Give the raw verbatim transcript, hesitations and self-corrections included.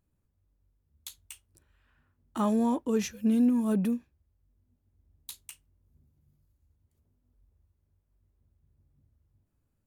Àwọn oṣù nínú ọdún.